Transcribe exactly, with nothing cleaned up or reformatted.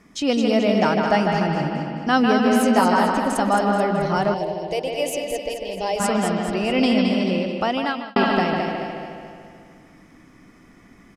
ಚಿಯಲಿಯರ್ end ಆಗ್ತಾ ಇದ್ದಾನೆ. ನಾವು ಎದುರಿಸಿದ ಆರ್ಥಿಕ ಸವಾಲುಗಳ ಭಾರವು ತೆರಿಗೆ ಸಿದ್ಧತೆ ನಿಭಾಯಿಸೋ ನನ್ನ ಪ್ರೇರಣೆಯ ಮೇಲೆ ಪರಿಣಾಮ ಬೀರ್ತಾ ಇದೆ.